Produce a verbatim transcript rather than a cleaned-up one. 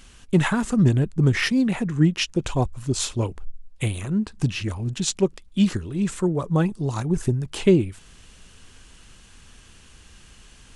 In half a minute the machine had reached the top of the slope, and the geologist looked eagerly for what might lie within the cave.